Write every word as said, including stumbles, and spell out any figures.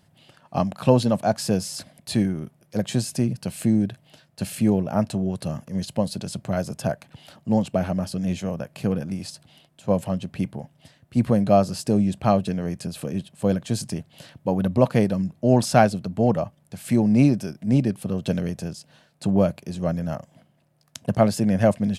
um, closing off access to electricity, to food, to fuel, and to water in response to the surprise attack launched by Hamas on Israel that killed at least twelve hundred people. People in Gaza still use power generators for for electricity, but with a blockade on all sides of the border, the fuel needed needed for those generators to work is running out. The Palestinian Health Ministry